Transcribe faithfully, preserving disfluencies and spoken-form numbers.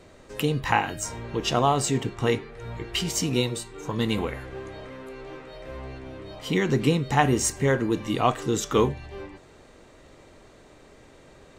Gamepads, which allows you to play your P C games from anywhere. Here the gamepad is paired with the Oculus Go.